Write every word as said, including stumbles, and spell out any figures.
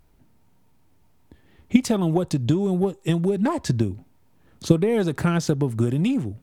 He tell them what to do and what and what not to do. So there is a concept of good and evil.